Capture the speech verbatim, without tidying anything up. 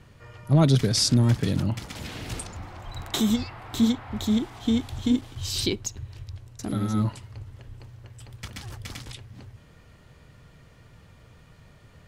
I might just be a sniper, you know. Shit. Uh,